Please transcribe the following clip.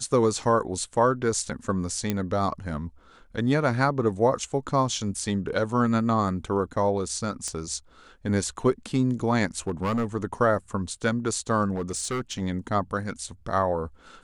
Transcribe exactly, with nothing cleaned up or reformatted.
as though his heart was far distant from the scene about him, and yet a habit of watchful caution seemed ever and anon to recall his senses, and his quick, keen glance would run over the craft from stem to stern with a searching and comprehensive power